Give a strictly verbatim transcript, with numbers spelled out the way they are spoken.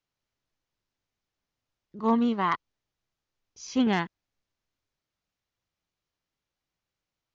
ゴミは、死が、